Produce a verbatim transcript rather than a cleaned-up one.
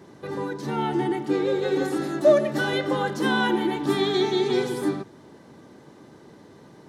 Kun kaipoo